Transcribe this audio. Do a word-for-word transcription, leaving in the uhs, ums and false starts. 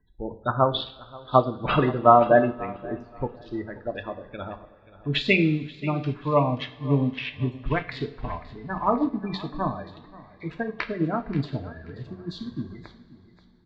But the house hasn't rallied around anything, so it's tough to see exactly how that's going to happen. We've seen Nigel Farage launch his Brexit party. Now, I wouldn't be surprised if they clean up in some areas and receive this.